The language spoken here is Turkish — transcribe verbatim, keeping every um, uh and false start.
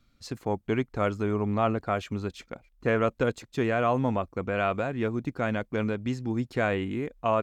folklorik tarzda yorumlarla karşımıza çıkar. Tevrat'ta açıkça yer almamakla beraber Yahudi kaynaklarında biz bu hikayeyi